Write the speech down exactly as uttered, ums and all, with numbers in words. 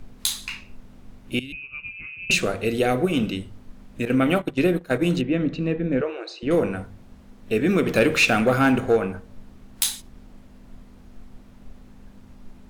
Ishwa erya bwindi nirimanywa kugira ebika bingi by'emiti n'ebimera omu nsi yoona ebimwe bitari kushangwa ahandi hoona.